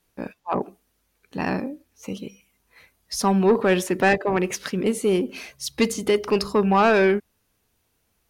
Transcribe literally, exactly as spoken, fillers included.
Heu, waouh, là, heu, c'est sans mots, quoi, je sais pas comment l'exprimer, c'est ce petit être contre moi, heu